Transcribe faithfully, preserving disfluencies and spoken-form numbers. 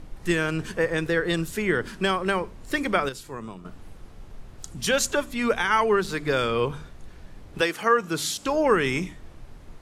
in and they're in fear. Now, now think about this for a moment. Just a few hours ago, they've heard the story